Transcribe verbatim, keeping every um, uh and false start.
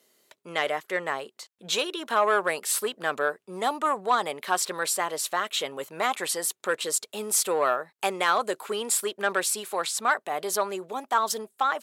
Night after night, J D Power ranks Sleep Number number one in customer satisfaction with mattresses purchased in-store. And now the Queen Sleep Number C four Smart Bed is only one thousand five